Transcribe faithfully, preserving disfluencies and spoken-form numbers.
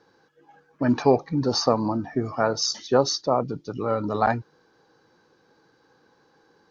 When talking to someone who has just started to learn the language,